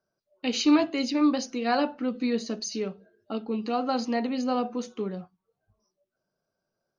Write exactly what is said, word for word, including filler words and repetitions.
Així mateix va investigar la propiocepció, el control dels nervis de la postura.